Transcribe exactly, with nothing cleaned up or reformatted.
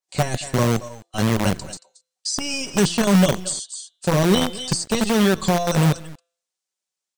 cash flow on your rentals. See the show notes for a link to schedule your call and